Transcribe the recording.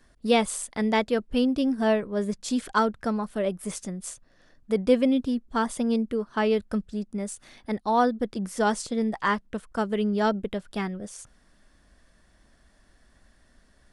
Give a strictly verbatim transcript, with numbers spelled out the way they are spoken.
Yes, and that your painting her was the chief outcome of her existence, the divinity passing into higher completeness and all but exhausted in the act of covering your bit of canvas.